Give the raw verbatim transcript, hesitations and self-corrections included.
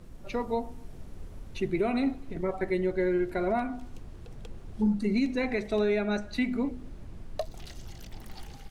choco, chipirones, que es más pequeño que el calamar, puntillita, que es todavía más chico,